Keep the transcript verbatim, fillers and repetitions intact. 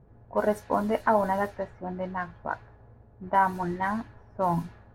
corresponde a una adaptación de Nanhuac, Da Mon Lan Son.